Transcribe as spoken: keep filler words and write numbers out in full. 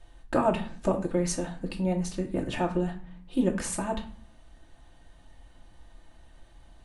God, thought the grocer, looking earnestly at the traveller, he looks sad.